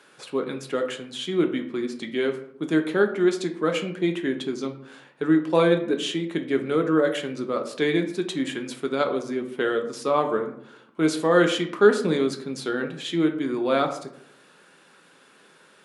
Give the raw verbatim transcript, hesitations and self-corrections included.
What instructions she would be pleased to give. With her characteristic Russian patriotism, had replied that she could give no directions about state institutions, for that was the affair of the sovereign, but as far as she personally was concerned, she would be the last